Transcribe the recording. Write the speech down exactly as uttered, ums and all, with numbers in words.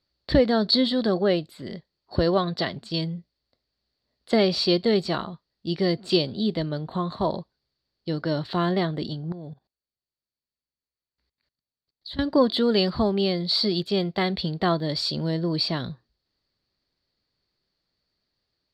退到蜘蛛的位子，回望展间，在斜对角一个简易的门框后，有个发亮的萤幕。穿过珠帘后面是一件单频道的行为录像。